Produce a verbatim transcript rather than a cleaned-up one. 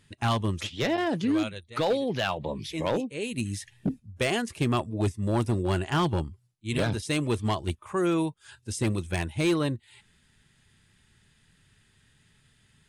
albums. Yeah, dude. Gold albums, bro. In the eighties, bands came out with more than one album. You know, yeah. the same with Motley Crue, the same with Van Halen.